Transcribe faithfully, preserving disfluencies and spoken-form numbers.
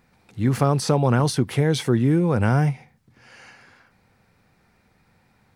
You found someone else who cares for you, and I...